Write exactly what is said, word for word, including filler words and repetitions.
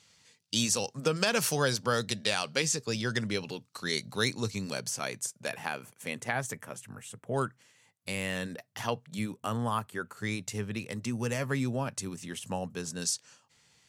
easel. The metaphor is broken down. Basically, you're going to be able to create great-looking websites that have fantastic customer support and help you unlock your creativity and do whatever you want to with your small business